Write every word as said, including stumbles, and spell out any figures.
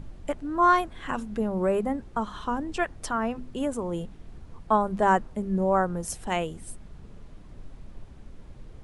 It might have been written a hundred times easily on that enormous face.